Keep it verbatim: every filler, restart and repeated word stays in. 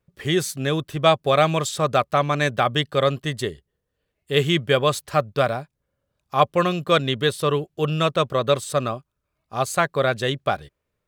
Fees ନେଉଥିବା ପରାମର୍ଶଦାତାମାନେ ଦାବି କରନ୍ତି ଯେ ଏହି ବ୍ୟବସ୍ଥା ଦ୍ୱାରା ଆପଣଙ୍କ ନିବେଶରୁ ଉନ୍ନତ ପ୍ରଦର୍ଶନ ଆଶା କରାଯାଇପାରେ ।